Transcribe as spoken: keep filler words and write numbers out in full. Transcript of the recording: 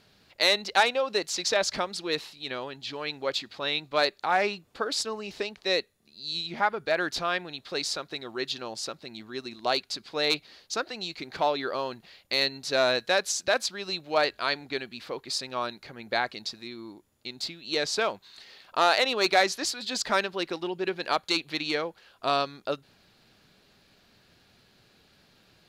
And I know that success comes with, you know, enjoying what you're playing, but I personally think that you have a better time when you play something original, something you really like to play, something you can call your own. And uh, that's that's really what I'm going to be focusing on coming back into the into E S O. Uh, anyway, guys, this was just kind of like a little bit of an update video. Um, a